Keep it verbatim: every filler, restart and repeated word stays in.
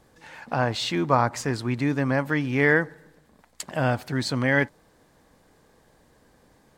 uh, shoe boxes. We do them every year uh, through Samaritan.